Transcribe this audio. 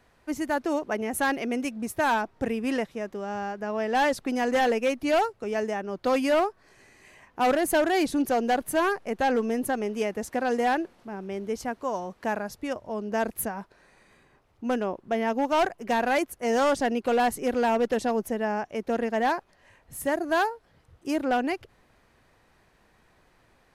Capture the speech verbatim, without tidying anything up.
Bizitatu, baina esan hemendik bizta privilegiatua dagoela, eskuinaldea Legeitio, goialdean Otoio, aurrez aurre Izuntza hondartza eta Lumentza mendia, eta ezkerraldean ba, Mendexako Karraspio hondartza. Bueno, baina gu gaur Garraitz edo San Nikolas irla hobeto ezagutzera etorri gara. Zer da irla honek?